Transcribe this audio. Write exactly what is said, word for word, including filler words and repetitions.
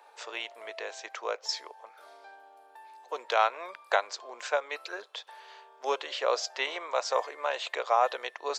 Frieden mit der Situation. Und dann, ganz unvermittelt, wurde ich aus dem, was auch immer ich gerade mit Urs